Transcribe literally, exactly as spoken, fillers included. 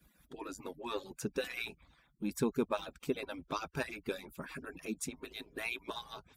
footballers in the world today. We talk about Kylian Mbappe going for one hundred eighty million, Neymar